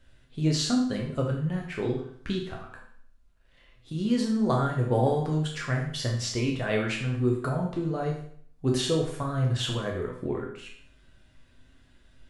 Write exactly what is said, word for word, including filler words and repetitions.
He is something of a natural peacock. He is in the line of all those tramps and stage Irishmen who have gone through life with so fine a swagger of words.